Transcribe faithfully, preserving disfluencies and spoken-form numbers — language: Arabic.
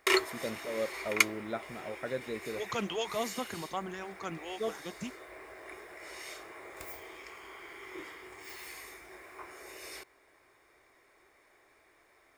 سويت اند ساور او اللحمه او حاجات زي كده. ووك اند ووك قصدك؟ المطاعم اللي هي ووك اند ووك والحاجات دي.